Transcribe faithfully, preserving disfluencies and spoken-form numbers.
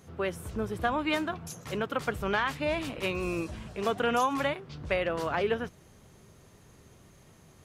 Pues nos estamos viendo en otro personaje, en, en otro nombre, pero ahí los